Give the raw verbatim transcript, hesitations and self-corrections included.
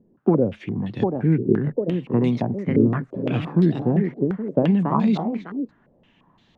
oder vielmehr der Pöbel, der den ganzen Markt überfüllte, seine Weisheit